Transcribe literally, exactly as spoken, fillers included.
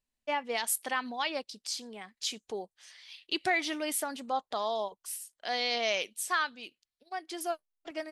a ver as tramóia que tinha, tipo, hiperdiluição de botox, é, sabe? Uma desorganização